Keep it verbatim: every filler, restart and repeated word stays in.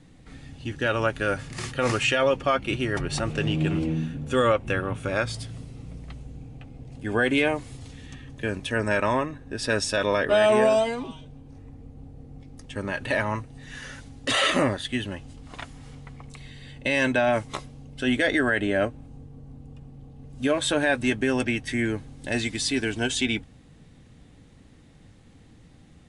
You've got a, like a kind of a shallow pocket here, but something you can throw up there real fast. Your radio, go ahead and turn that on. This has satellite radio. Turn that down. Excuse me. And uh, so you got your radio. You also have the ability to, as you can see, there's no C D.